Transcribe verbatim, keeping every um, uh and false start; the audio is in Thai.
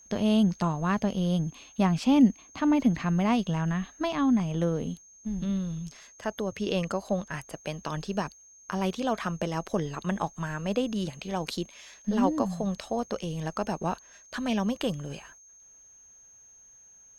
ตัวเองต่อว่าตัวเองอย่างเช่นทำไมถึงทำไม่ได้อีกแล้วนะไม่เอาไหนเลยอืมถ้าตัวพี่เองก็คงอาจจะเป็นตอนที่แบบอะไรที่เราทำไปแล้วผลลัพธ์มันออกมาไม่ได้ดีอย่างที่เราคิดเราก็คงโทษตัวเองแล้วก็แบบว่าทำไมเราไม่เก่งเลยอ่ะ